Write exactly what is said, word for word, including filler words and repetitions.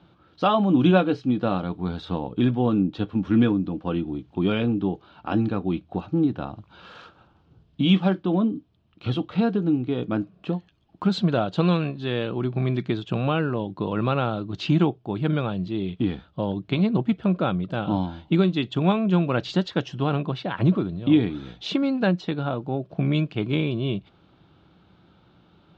싸움은 우리가 하겠습니다 라고 해서 일본 제품 불매운동 벌이고 있고 여행도 안 가고 있고 합니다. 이 활동은 계속 해야 되는 게 맞죠? 그렇습니다. 저는 이제 우리 국민들께서 정말로 그 얼마나 그 지혜롭고 현명한지 예. 어, 굉장히 높이 평가합니다. 어. 이건 이제 중앙정부나 지자체가 주도하는 것이 아니거든요. 예, 예. 시민단체가 하고 국민 개개인이